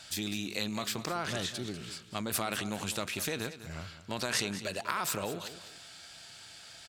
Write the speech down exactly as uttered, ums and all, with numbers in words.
Willy en Max van Praag is. Nee, maar mijn vader ging nog een stapje verder. Ja. Want hij ging bij de AVRO...